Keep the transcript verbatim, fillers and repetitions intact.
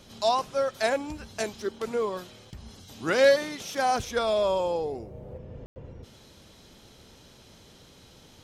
author and entrepreneur, Ray Shasho.